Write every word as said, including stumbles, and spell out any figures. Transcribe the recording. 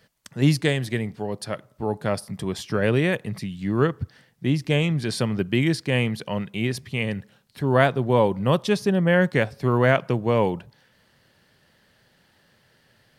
These games getting broadcast into Australia, into Europe. These games are some of the biggest games on E S P N throughout the world, not just in America, throughout the world.